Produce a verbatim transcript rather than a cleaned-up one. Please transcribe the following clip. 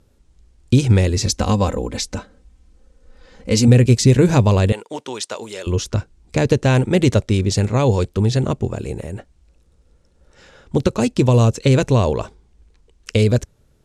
ihmeellisestä avaruudesta. Esimerkiksi ryhävalaiden utuista ujellusta käytetään meditatiivisen rauhoittumisen apuvälineenä. Mutta kaikki valaat eivät laula. Eivät